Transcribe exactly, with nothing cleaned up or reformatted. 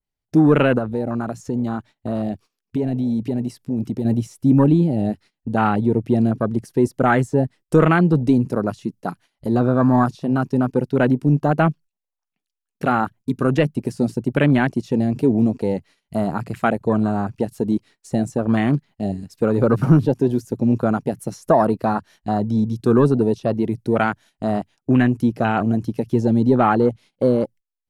tour, davvero una rassegna eh, piena di, piena di spunti, piena di stimoli eh, da European Public Space Prize, tornando dentro la città. E l'avevamo accennato in apertura di puntata, tra i progetti che sono stati premiati ce n'è anche uno che eh, ha a che fare con la piazza di Saint-Germain, eh, spero di averlo pronunciato giusto, comunque è una piazza storica eh, di, di Tolosa, dove c'è addirittura eh, un'antica, un'antica chiesa medievale, e